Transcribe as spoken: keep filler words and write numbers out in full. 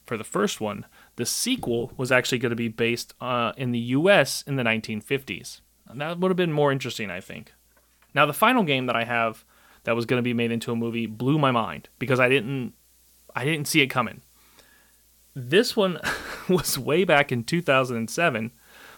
for the first one, the sequel was actually going to be based uh, in the U S in the nineteen fifties. And that would have been more interesting, I think. Now, the final game that I have that was going to be made into a movie blew my mind because I didn't, I didn't see it coming. This one was way back in two thousand seven,